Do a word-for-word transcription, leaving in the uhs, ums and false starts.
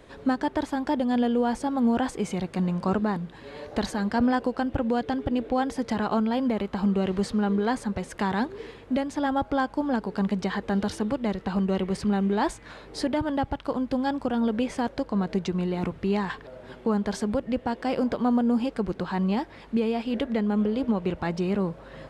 maka tersangka dengan leluasa menguras isi rekening korban. Tersangka melakukan perbuatan penipuan secara online dari tahun dua ribu sembilan belas sampai sekarang, dan selama pelaku melakukan kejahatan tersebut dari tahun dua ribu sembilan belas, sudah mendapat keuntungan kurang lebih satu koma tujuh miliar rupiah. Uang tersebut dipakai untuk memenuhi kebutuhannya, biaya hidup dan membeli mobil Pajero.